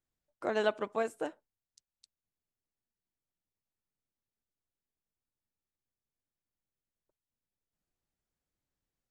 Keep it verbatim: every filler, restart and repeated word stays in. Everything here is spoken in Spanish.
¿Cuál es la propuesta?